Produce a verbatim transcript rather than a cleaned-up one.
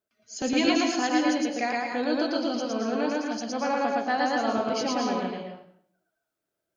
Seria necessari destacar que no totes les neurones es troben afectades de la mateixa manera.